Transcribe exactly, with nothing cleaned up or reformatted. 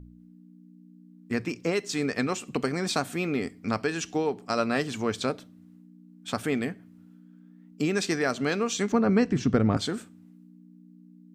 Γιατί έτσι είναι, ενώ το παιχνίδι σε αφήνει να παίζεις co-op αλλά να έχεις voice chat, σε αφήνει, είναι σχεδιασμένο σύμφωνα με τη Supermassive